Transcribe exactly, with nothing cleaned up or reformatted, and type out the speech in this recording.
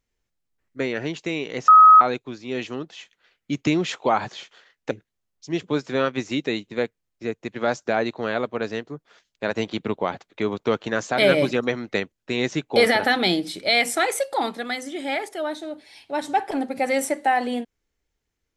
Bem, a gente tem essa sala e cozinha juntos e tem os quartos. Então, se minha esposa tiver uma visita e tiver quiser ter privacidade com ela, por exemplo, ela tem que ir pro quarto, porque eu tô aqui na sala e na cozinha É, ao mesmo tempo. Tem esse contra. exatamente. É só esse contra, mas de resto eu acho, eu acho bacana, porque às vezes você tá ali